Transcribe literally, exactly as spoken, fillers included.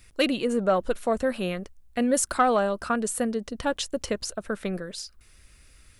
Lady Isabel put forth her hand, and Miss Carlyle condescended to touch the tips of her fingers.